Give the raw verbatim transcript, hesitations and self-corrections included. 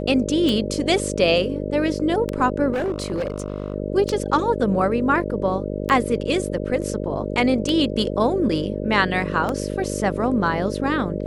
Indeed, to this day, there is no proper road to it, which is all the more remarkable, as it is the principal, and indeed the only, manor house for several miles round.